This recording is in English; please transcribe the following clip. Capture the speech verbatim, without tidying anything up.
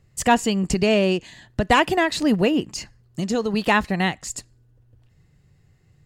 discussing today, but that can actually wait until the week after next.